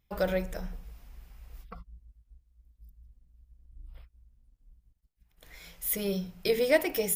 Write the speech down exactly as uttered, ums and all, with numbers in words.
Correcto. Sí, y fíjate que